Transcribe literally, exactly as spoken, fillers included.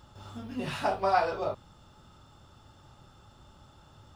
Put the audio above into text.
มันยากมากแล้วแบบ